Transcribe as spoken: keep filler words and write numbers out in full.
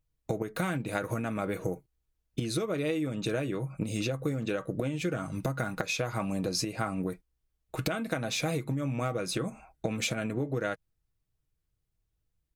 obwe kandi hariho n'amabeho. Izooba lyayeyongerayo nihiija kweyongera kugwa enjura mpaka nka shaaha mwenda z'ihangwe. Kutandika na shaaha ikumi omu mwabazyo omushana nibwo gura